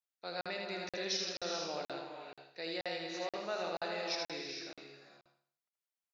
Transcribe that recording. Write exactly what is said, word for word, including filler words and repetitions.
Pagament d'interessos de demora, que hi ha informe de l'àrea jurídica.